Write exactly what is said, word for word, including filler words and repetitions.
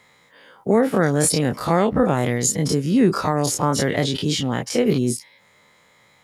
or for a listing of C A R L providers and to view C A R L-sponsored educational activities,